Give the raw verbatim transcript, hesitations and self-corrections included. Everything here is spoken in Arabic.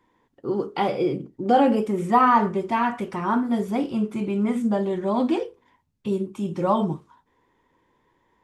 و- آه، درجة الزعل بتاعتك عاملة ازاي؟ انت بالنسبة للراجل انت دراما.